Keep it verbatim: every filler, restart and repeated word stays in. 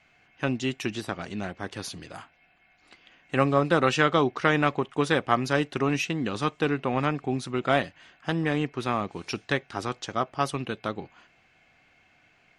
현지 주지사가 이날 밝혔습니다. 이런 가운데 러시아가 우크라이나 곳곳에 밤사이 드론 오십육 대를 동원한 공습을 가해 한 명이 부상하고 주택 다섯 채가 파손됐다고